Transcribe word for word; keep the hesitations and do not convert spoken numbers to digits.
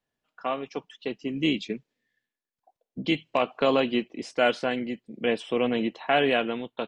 Kahve çok tüketildiği için git bakkala git, istersen git restorana git, her yerde mutlaka